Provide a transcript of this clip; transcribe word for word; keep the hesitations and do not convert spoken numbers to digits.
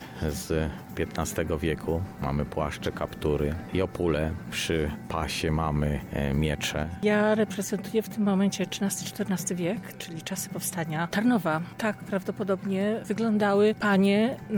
z piętnastego wieku. Mamy płaszcze, kaptury i opule. Przy pasie mamy miecze. Ja reprezentuję w tym momencie trzynasty czternasty wiek, czyli czasy powstania Tarnowa. Tak prawdopodobnie wyglądały panie